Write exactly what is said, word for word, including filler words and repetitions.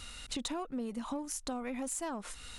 She told me the whole story herself.